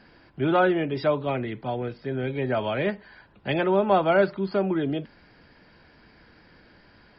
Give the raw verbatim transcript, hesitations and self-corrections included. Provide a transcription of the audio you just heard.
အမျိုးသားရင်ပြင်တလျှောက်ကနေ ပါဝင်ဆင်နွှဲခဲ့ကြပါတယ်။ နိုင်ငံတဝန်းမှာ ဗိုင်းရပ်စ်ကူးစက်မှုတွေ မြင့်